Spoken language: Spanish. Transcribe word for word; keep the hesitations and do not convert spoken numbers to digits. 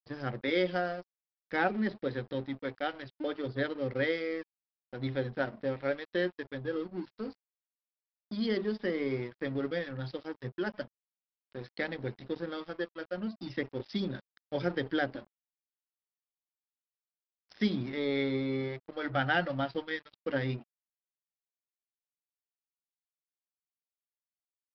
arvejas, carnes, puede ser todo tipo de carnes, pollo, cerdo, res, diferentes, realmente depende de los gustos, y ellos se, se envuelven en unas hojas de plátano, entonces quedan envueltos en las hojas de plátanos y se cocinan, hojas de plátano. Sí, eh, como el banano, más o menos por ahí.